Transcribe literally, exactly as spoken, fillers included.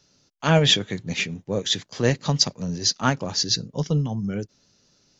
Iris recognition works with clear contact lenses, eyeglasses, and other non-mirrored devices.